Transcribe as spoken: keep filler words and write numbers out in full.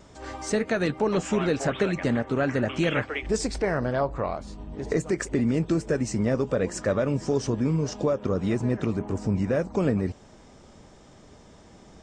cerca del polo sur del satélite natural de la Tierra. Este experimento está diseñado para excavar un foso de unos cuatro a diez metros de profundidad con la energía